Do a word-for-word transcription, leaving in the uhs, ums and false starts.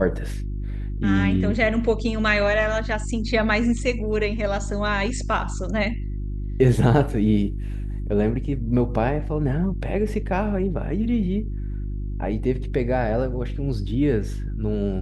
portas. Ah, então E já era um pouquinho maior, ela já se sentia mais insegura em relação a espaço, né? exato, e eu lembro que meu pai falou: "Não, pega esse carro aí, vai dirigir". Aí teve que pegar ela, eu acho que uns dias num